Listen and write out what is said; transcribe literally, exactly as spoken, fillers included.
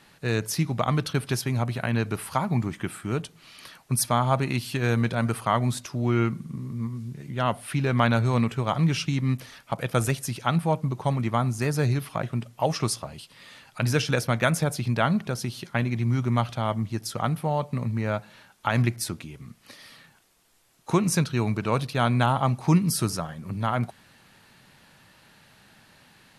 äh, Zielgruppe anbetrifft. Deswegen habe ich eine Befragung durchgeführt. Und zwar habe ich äh, mit einem Befragungstool ja, viele meiner Hörerinnen und Hörer angeschrieben, habe etwa sechzig Antworten bekommen und die waren sehr, sehr hilfreich und aufschlussreich. An dieser Stelle erstmal ganz herzlichen Dank, dass sich einige die Mühe gemacht haben, hier zu antworten und mir Einblick zu geben. Kundenzentrierung bedeutet ja, nah am Kunden zu sein und nah am